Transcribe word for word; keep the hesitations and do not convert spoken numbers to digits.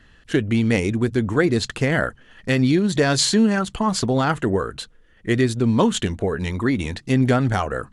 should be made with the greatest care and used as soon as possible afterwards. It is the most important ingredient in gunpowder.